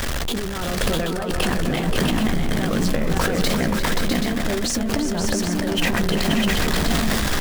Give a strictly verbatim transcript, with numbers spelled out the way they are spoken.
He did not altogether like Captain Anthony, and that was very clear to him. There was something about him that attracted him.